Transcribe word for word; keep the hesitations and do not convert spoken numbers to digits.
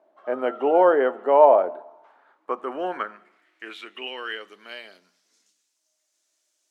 and the glory of God, but the woman is the glory of the man.